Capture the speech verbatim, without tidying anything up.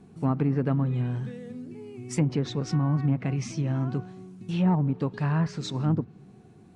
Com a brisa da manhã, sentir suas mãos me acariciando e ao me tocar, sussurrando